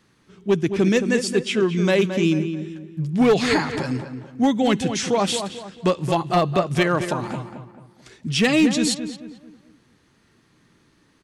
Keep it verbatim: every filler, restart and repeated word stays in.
with the with commitments the that you're, that you're making, making will happen. We're going to trust but, uh, but verify. James is